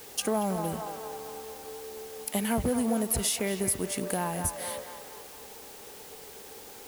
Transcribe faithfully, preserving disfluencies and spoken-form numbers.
strongly. And I really wanted to share this with you guys.